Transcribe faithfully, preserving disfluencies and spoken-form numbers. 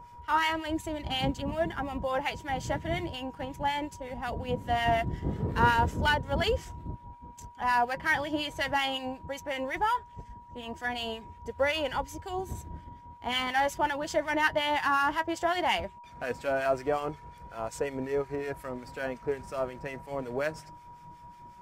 Hi, I'm Wing Seaman Anne Jimwood. I'm on board H M A S Shepparton in Queensland to help with the uh, flood relief. Uh, we're currently here surveying Brisbane River, looking for any debris and obstacles. And I just want to wish everyone out there uh, Happy Australia Day. Hey Australia, how's it going? Uh, Seaman Neil here from Australian Clearance Diving Team four in the West.